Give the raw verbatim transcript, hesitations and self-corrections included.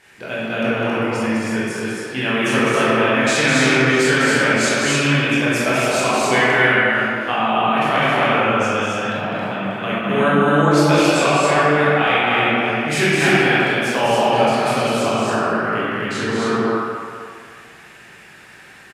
another one of these things is, is you know, it's sort of like an external research, it's got a screen, it's got special software. Uh, I try to find those as I don't like more more special software. I, I you shouldn't have to install all custom special software. We're